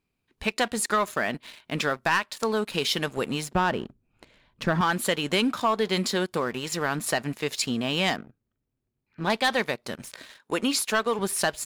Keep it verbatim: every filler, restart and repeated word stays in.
picked up his girlfriend, and drove back to the location of Whitney's body. Trahan said he then called it into authorities around seven fifteen a.m. Like other victims, Whitney struggled with substance